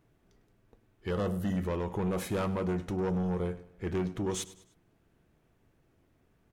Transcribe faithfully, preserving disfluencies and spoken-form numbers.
e ravvivalo con la fiamma del tuo amore e del tuo spirito.